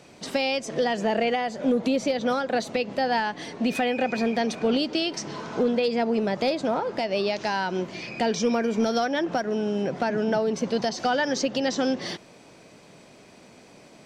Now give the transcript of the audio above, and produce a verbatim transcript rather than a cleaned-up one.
Fets, les darreres notícies, no?, al respecte de diferents representants polítics, un d'ells avui mateix, no?, que deia que, que els números no donen per un, per un nou institut escola. No sé quines són